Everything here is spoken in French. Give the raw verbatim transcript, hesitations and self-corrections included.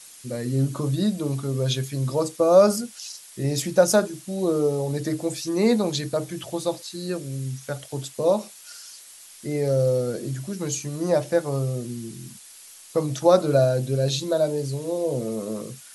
Bah, il y a eu le Covid, donc euh, bah, j'ai fait une grosse pause. Et suite à ça, du coup, euh, on était confinés, donc j'ai pas pu trop sortir ou faire trop de sport. Et, euh, et du coup, je me suis mis à faire, euh, comme toi, de la, de la gym à la maison. euh,